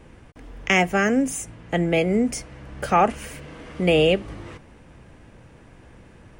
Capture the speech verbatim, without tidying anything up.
Evans yn mynd, corff, neb.